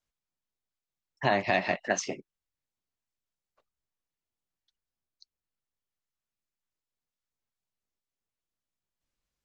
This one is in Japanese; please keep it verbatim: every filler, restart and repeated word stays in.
はいはいはい。確かに。